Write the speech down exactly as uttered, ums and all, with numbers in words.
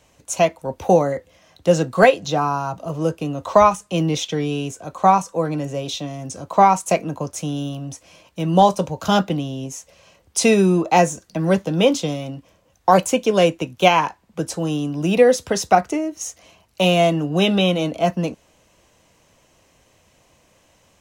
Tech Report does a great job of looking across industries, across organizations, across technical teams in multiple companies to, as Amrita mentioned, articulate the gap between leaders' perspectives and women and ethnic